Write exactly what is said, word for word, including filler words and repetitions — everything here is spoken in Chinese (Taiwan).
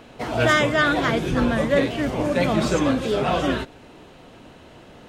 再让孩子们认识不同性别制。